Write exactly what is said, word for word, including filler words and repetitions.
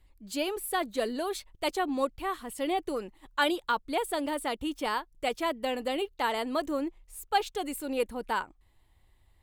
जेम्सचा जल्लोष त्याच्या मोठ्या हसण्यातून आणि आपल्या संघासाठीच्या त्याच्या दणदणीत टाळ्यांमधून स्पष्ट दिसून येत होता.